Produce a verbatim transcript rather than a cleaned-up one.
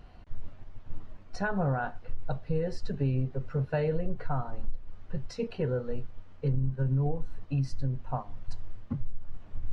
Tamarack appears to be the prevailing kind, particularly in the north-eastern part.